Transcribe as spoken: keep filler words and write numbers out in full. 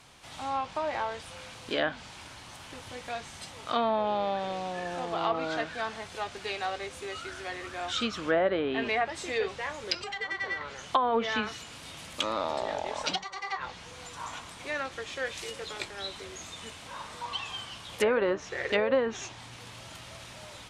Uh, probably hours. Yeah. Just like us. Oh. So, but I'll be checking on her throughout the day now that I see that she's ready to go. She's ready. And they have two. Oh, yeah. she's. Oh. Yeah, no, for sure. She's about to have a baby. There it is. There it, there it is.